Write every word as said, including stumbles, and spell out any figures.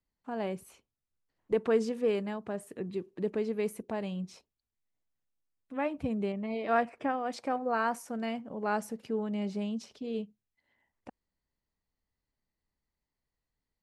Falece. Depois de ver, né? O paci- de- depois de ver esse parente. Vai entender, né? Eu acho que é, eu acho que é um laço, né? O laço que une a gente que